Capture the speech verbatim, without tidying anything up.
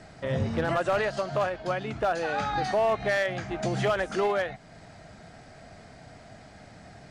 Eh, que la mayoría son todas escuelitas de, de hockey, instituciones, clubes